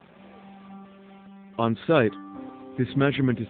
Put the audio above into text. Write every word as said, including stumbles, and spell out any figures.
On site, this measurement is